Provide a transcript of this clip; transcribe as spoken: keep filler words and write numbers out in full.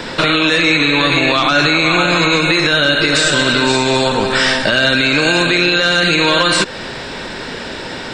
الليل وهو عليم بذات الصدور. آمنوا بالله ورسوله